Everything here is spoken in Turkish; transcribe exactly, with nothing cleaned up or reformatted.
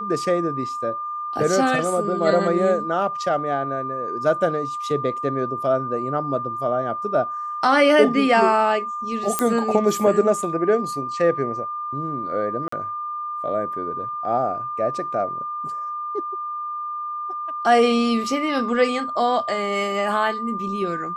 de şey dedi işte. Ben öyle tanımadığım yani. Aramayı ne yapacağım yani hani zaten hiçbir şey beklemiyordum falan dedi. İnanmadım falan yaptı da. Ay hadi günkü, ya yürüsün. O gün konuşmadı nasıldı biliyor musun? Şey yapıyor mesela. Hmm, öyle mi? Falan yapıyor böyle. Aa gerçekten mi? Ay bir şey değil mi? Burayın o e, halini biliyorum.